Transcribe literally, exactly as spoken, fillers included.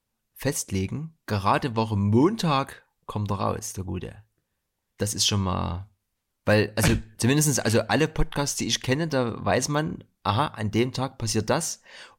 festlegen. Gerade Woche Montag kommt er raus, der Gute. Das ist schon mal, weil, also zumindest, also alle Podcasts, die ich kenne, da weiß man, aha, an dem Tag passiert das.